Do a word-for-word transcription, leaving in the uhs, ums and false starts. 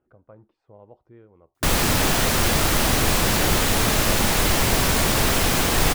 campagnes qui sont avortées, on a plus...